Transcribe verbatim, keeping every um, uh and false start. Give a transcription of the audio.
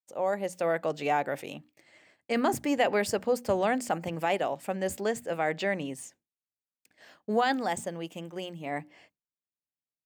or historical geography. It must be that we're supposed to learn something vital from this list of our journeys. One lesson we can glean here